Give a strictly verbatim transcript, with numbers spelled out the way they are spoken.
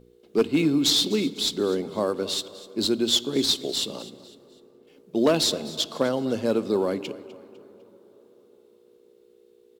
But he who sleeps during harvest is a disgraceful son. Blessings crown the head of the righteous.